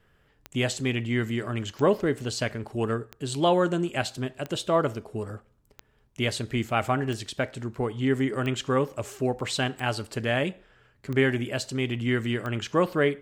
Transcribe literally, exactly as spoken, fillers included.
The estimated year-over-year earnings growth rate for the second quarter is lower than the estimate at the start of the quarter. The S and P five hundred is expected to report year-over-year earnings growth of four percent as of today, compared to the estimated year-over-year earnings growth rate